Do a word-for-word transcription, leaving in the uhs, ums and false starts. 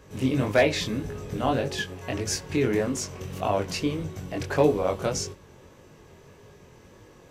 The innovation, knowledge and experience of our team and co-workers